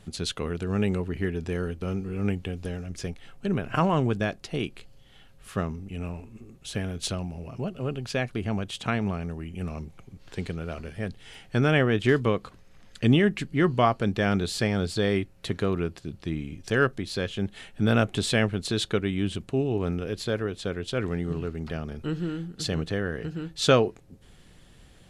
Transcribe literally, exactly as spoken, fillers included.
Francisco, or they're running over here to there, or they're running to there, and I'm saying, wait a minute, how long would that take from, you know, San Anselmo? What what exactly, how much timeline are we, you know, I'm thinking it out ahead. And then I read your book, and you're you're bopping down to San Jose to go to the, the therapy session, and then up to San Francisco to use a pool, and et cetera, et cetera, et cetera, when you were living down in mm-hmm, San Mateo area. Mm-hmm. So